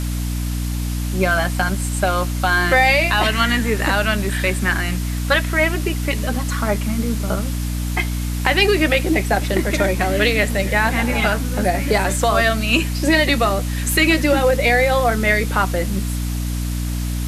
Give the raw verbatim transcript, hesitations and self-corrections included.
Yo, that sounds so fun. Right? I would want to do that. I would want to do Space Mountain. But a parade would be pretty... Oh, that's hard. Can I do both? I think we could make an exception for Tori Kelly. What do you guys think? Yeah? Can I do yeah. both? Okay, yeah. Spoil me. She's going to do both. Sing a duet with Ariel or Mary Poppins.